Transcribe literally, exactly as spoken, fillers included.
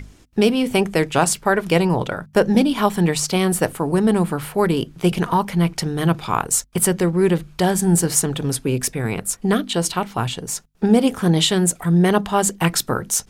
Maybe you think they're just part of getting older, but Midi Health understands that for women over forty, they can all connect to menopause. It's at the root of dozens of symptoms we experience, not just hot flashes. Midi clinicians are menopause experts.